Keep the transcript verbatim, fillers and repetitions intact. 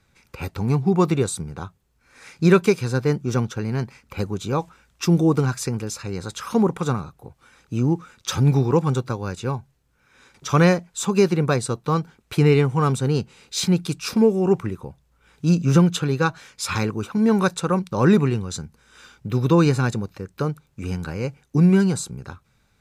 대통령 후보들이었습니다. 이렇게 개사된 유정천리는 대구 지역 중고등학생들 사이에서 처음으로 퍼져나갔고 이후 전국으로 번졌다고 하죠. 전에 소개해드린 바 있었던 비 내리는 호남선이 신익희 추모곡으로 불리고 이 유정천리가 사 일구 혁명가처럼 널리 불린 것은 누구도 예상하지 못했던 유행가의 운명이었습니다.